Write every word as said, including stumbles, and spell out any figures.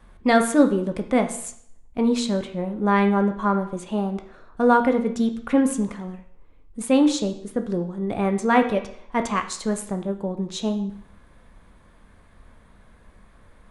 Now, Sylvie, look at this." And he showed her, lying on the palm of his hand, a locket of a deep crimson color, the same shape as the blue one, and, like it, attached to a slender golden chain.